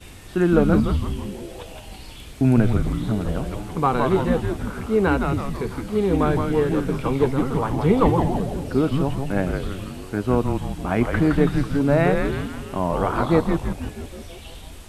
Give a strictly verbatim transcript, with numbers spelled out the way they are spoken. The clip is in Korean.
스릴러는 부문에서 수상을 해요. 말하자면 이제 흑인 아티스트, 흑인 음악의 어떤 경계선을 완전히 넘어. 그렇죠. 네. 그래서 마이클 잭슨의 어, 락의